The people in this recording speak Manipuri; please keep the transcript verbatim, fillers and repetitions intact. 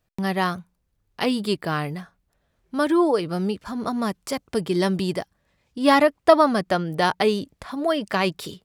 ꯉꯔꯥꯡ ꯑꯩꯒꯤ ꯀꯥꯔꯅ ꯃꯔꯨꯑꯣꯏꯕ ꯃꯤꯐꯝ ꯑꯃ ꯆꯠꯄꯒꯤ ꯂꯝꯕꯤꯗ ꯌꯥꯔꯛꯇꯕ ꯃꯇꯝꯗ ꯑꯩ ꯊꯃꯣꯏ ꯀꯥꯏꯈꯤ꯫